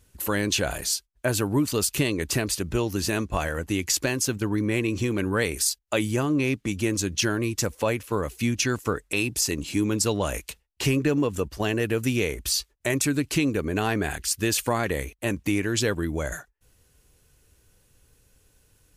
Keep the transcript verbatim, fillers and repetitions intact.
franchise. As a ruthless king attempts to build his empire at the expense of the remaining human race, a young ape begins a journey to fight for a future for apes and humans alike. Kingdom of the Planet of the Apes. Enter the kingdom in IMAX this Friday and theaters everywhere.